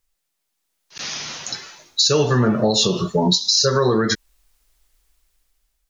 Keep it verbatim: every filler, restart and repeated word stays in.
Silverman also performs several original